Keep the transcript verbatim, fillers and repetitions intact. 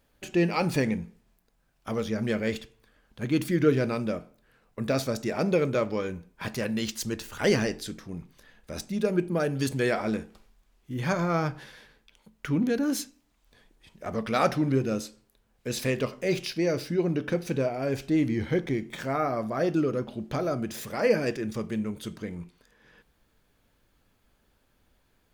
den Anfängen. Aber Sie haben ja recht, da geht viel durcheinander. Und das, was die anderen da wollen, hat ja nichts mit Freiheit zu tun. Was die damit meinen, wissen wir ja alle. Ja, tun wir das? Aber klar tun wir das. Es fällt doch echt schwer, führende Köpfe der AfD wie Höcke, Krah, Weidel oder Kruppalla mit Freiheit in Verbindung zu bringen.